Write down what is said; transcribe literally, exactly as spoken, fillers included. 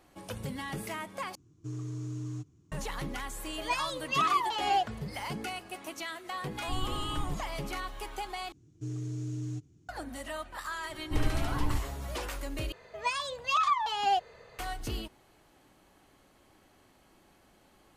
इतना ज्यादा जाना सी लॉन्ग ड्राइव पे लगे किथे जाना नहीं है जा किथे मैं मुंदरों पार नु एक मेरी